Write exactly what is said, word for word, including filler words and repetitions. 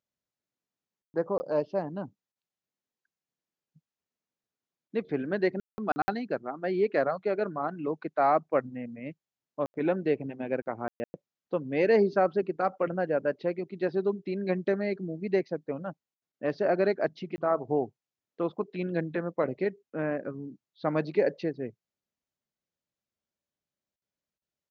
देखो ऐसा है ना नहीं, फ़िल्में देखने को मना नहीं कर रहा, मैं ये कह रहा हूँ कि अगर मान लो किताब पढ़ने में और फ़िल्म देखने में अगर कहा जाए, तो मेरे हिसाब से किताब पढ़ना ज़्यादा अच्छा है क्योंकि जैसे तुम तीन घंटे में एक मूवी देख सकते हो ना, ऐसे अगर एक अच्छी किताब हो, तो उसको तीन घंटे में पढ़ के अ, अम, समझ के अच्छे से